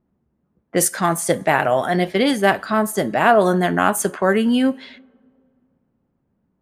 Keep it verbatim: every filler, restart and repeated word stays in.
this constant battle. And if it is that constant battle and they're not supporting you,